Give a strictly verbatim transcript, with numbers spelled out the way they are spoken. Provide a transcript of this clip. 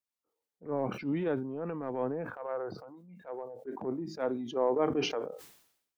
راهجویی از میان موانع خبررسانی می‌تواند به کلی سرگیجه‌آور بشود.